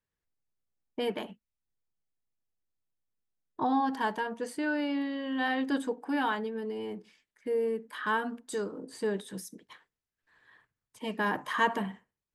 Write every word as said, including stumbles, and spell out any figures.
네네. 어, 다 다음 주 수요일 날도 좋고요. 아니면은 그 다음 주 수요일도 좋습니다. 제가 다, 다,